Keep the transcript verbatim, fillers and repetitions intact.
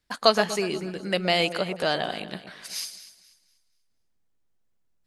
Las cosas así de de médicos y toda la vaina.